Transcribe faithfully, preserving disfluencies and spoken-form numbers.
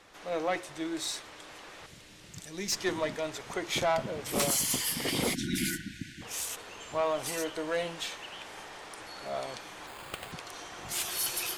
what I'd like to do is at least give my guns a quick shot of uh, while I'm here at the range. Uh,